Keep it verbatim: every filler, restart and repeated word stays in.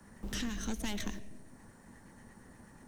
ค่ะเข้าใจค่ะ